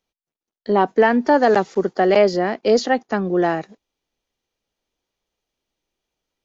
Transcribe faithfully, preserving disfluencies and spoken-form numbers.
La planta de la fortalesa és rectangular.